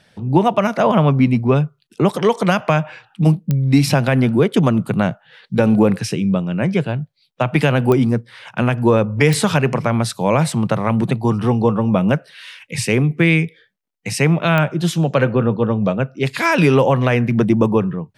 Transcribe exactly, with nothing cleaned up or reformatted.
Gue gak pernah tahu nama bini gue. Lo, lo kenapa? Disangkanya gue cuman kena gangguan keseimbangan aja kan. Tapi karena gue inget anak gue besok hari pertama sekolah. Sementara rambutnya gondrong-gondrong banget. S M P, S M A itu semua pada gondrong-gondrong banget. Ya kali lo online tiba-tiba gondrong.